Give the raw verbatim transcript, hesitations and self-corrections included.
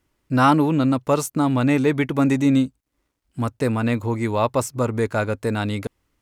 ನಾನು ನನ್ನ ಪರ್ಸ್ನ ಮನೆಲೇ ಬಿಟ್ಬಂದಿದೀನಿ ಮತ್ತೆ ಮನೆಗ್ಹೋಗಿ ವಾಪಸ್ ಬರ್ಬೇಕಾಗತ್ತೆ ನಾನೀಗ.